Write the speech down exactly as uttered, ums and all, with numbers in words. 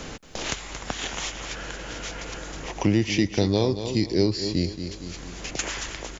включи канал ти эл си